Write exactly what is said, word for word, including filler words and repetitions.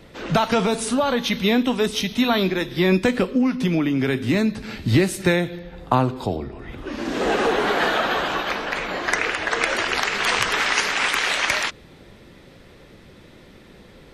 Dacă veți lua recipientul, veți citi la ingrediente că ultimul ingredient este alcoolul.